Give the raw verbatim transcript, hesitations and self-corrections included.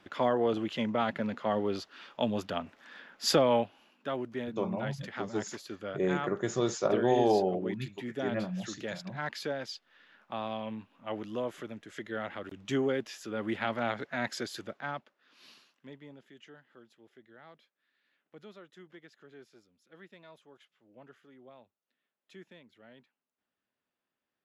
the car was. We came back and the car was almost done. So that would be ¿no? nice to have Entonces, access to the eh, app. Creo que eso es there is a way to do that through guest ¿no? access. Um, I would love for them to figure out how to do it so that we have access to the app. Maybe in the future, Hertz will figure out. But those are two biggest criticisms. Everything else works wonderfully well. Two things, right?